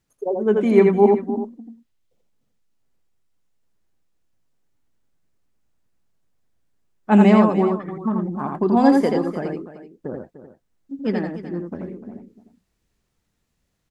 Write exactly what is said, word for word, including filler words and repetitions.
这是第一步。啊，没有，我看法，普通的写都可以。对，这个写都可以。